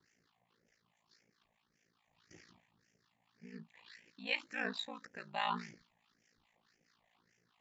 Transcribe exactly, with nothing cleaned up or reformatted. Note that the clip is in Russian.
Есть твоя шутка, да.